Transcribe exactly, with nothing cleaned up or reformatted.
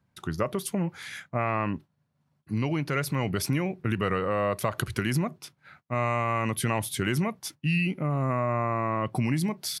издателство. А, много интересно е обяснил либера, а, това капитализмът, а, национал-социализмът и а, комунизмът